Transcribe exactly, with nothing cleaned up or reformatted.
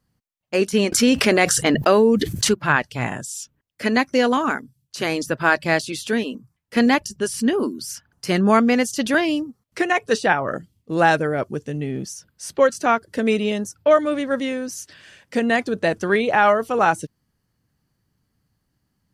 A T and T connects an ode to podcasts. Connect the alarm. Change the podcast you stream. Connect the snooze. ten more minutes to dream. Connect the shower. Lather up with the news. Sports talk, comedians, or movie reviews. Connect with that three-hour philosophy.